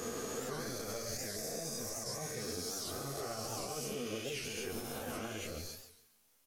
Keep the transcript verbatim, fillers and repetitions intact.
relationship